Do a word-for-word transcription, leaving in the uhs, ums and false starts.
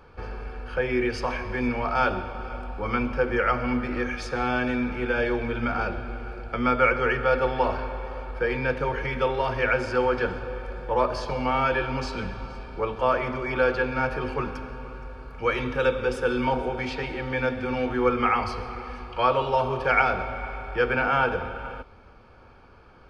خير صحب وآل ومن تبعهم بإحسان إلى يوم المآل. أما بعد عباد الله، فإن توحيد الله عز وجل رأس مال المسلم والقائد إلى جنات الخلد، وإن تلبس المرء بشيء من الذنوب والمعاصي. قال الله تعالى: يا ابن آدم